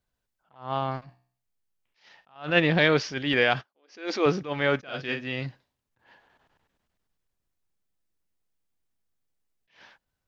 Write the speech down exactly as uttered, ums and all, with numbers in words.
啊啊，那你很有实力的呀，我升硕士都没有奖学金。